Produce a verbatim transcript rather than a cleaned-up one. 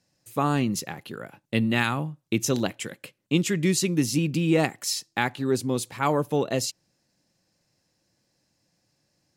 Finds Acura, and now it's electric. Introducing the Z D X, Acura's most powerful S U V.